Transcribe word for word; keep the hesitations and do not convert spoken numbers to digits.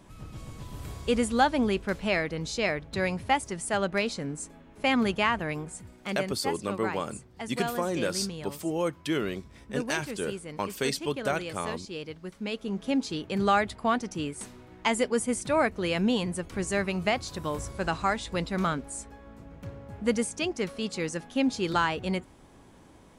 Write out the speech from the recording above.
It is lovingly prepared and shared during festive celebrations, family gatherings, and Episode number rites, one. You can well find us meals. before, during, and the after on Facebook dot com. Associated with making kimchi in large quantities, as it was historically a means of preserving vegetables for the harsh winter months. The distinctive features of kimchi lie in its